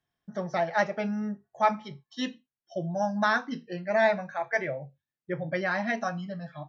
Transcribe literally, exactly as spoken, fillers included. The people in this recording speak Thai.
สงสัยอาจจะเป็นความผิดที่ผมมองมาร์คผิดเองก็ได้มั้งครับก็เดี๋ยวเดี๋ยวผมไปย้ายให้ตอนนี้ได้ไหมครับ